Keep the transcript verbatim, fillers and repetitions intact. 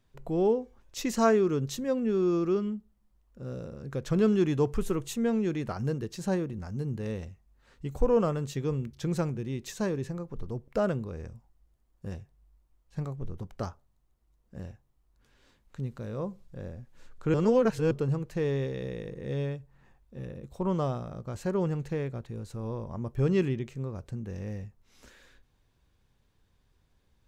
높고 치사율은 치명률은 어, 그러니까 전염률이 높을수록 치명률이 낮는데 치사율이 낮는데 이 코로나는 지금 증상들이 치사율이 생각보다 높다는 거예요. 예. 생각보다 높다. 예. 그러니까요. 예. 그래서 어떤 형태의 예, 코로나가 새로운 형태가 되어서 아마 변이를 일으킨 것 같은데